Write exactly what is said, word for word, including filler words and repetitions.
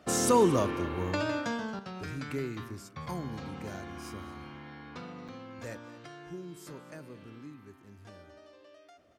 So loved the world that he gave his only begotten Son, that whomsoever believeth in him